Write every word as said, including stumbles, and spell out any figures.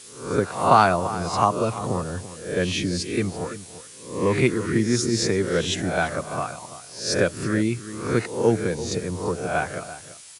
Click File in the top left corner, then choose Import. Locate your previously saved registry backup file. Step three, click Open to import the backup.